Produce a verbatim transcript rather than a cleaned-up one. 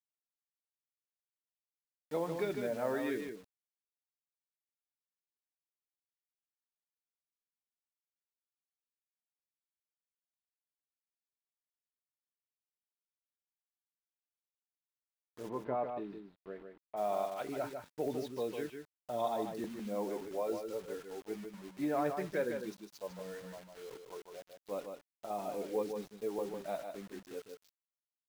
Going good, man. How are you? RoboCop is great. Uh, I, I, full disclosure, uh, I didn't know it was a very open movie. You know, I think that existed somewhere in my cortex, but uh, it wasn't. It wasn't at fingertips.